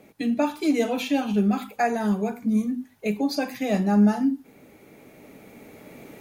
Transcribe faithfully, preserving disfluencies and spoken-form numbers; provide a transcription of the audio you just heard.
Une partie des recherches de Marc-Alain Waknin est consacrée à Naaman.